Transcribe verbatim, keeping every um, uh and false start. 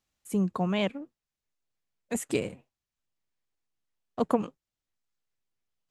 sin comer. Es que, o como,